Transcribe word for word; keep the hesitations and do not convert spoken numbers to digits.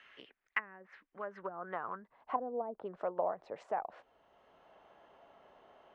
as was well known, had a liking for Lawrence herself.